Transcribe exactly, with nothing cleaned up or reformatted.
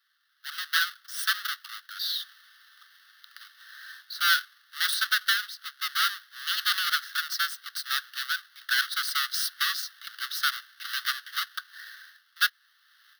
Remember, symbol purpose. So most of the times if we don't need any references, it's not given. It also saves space. It gives an elegant look. But